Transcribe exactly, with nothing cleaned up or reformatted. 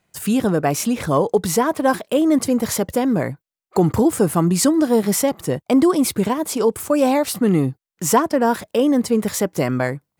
Dat vieren we bij Sligo op zaterdag eenentwintig september. Kom proeven van bijzondere recepten en doe inspiratie op voor je herfstmenu. Zaterdag eenentwintig september.